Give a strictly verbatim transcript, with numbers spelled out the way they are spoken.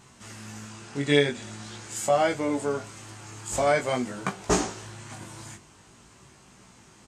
We did five over, five under.